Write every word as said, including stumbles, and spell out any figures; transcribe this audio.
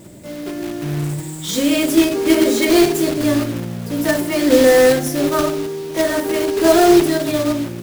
J'ai dit que j'étais bien, tout à fait l'air se rend, elle a fait comme de rien.